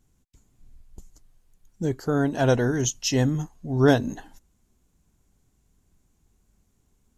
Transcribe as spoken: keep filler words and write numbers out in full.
The current editor is Jim Wren.